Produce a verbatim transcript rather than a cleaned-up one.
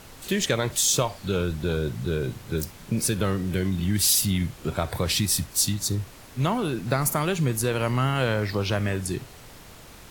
Tu sais, jusqu'à temps que tu sortes de, de, de, de, tu sais, d'un, d'un milieu si rapproché, si petit, tu sais. Non, dans ce temps-là, je me disais vraiment, euh, je vais jamais le dire.